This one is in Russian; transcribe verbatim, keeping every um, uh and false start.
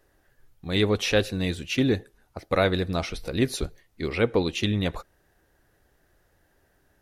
Мы его тщательно изучили, отправили в нашу столицу и уже получили необходимые